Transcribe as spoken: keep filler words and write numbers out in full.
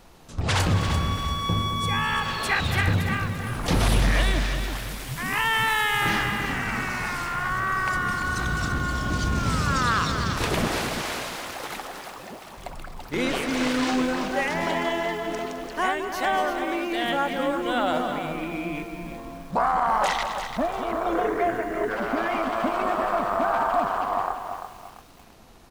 If you will bend and tell me that you love me. Hey, look at this.